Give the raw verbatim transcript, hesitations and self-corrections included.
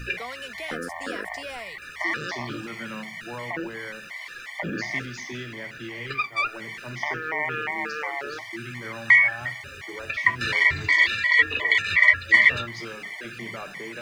going against the F D A. We continue to live in a world where the C D C and the F D A, uh, when it comes to COVID at least, are just beating their own path, direction that is applicable in terms of thinking about data.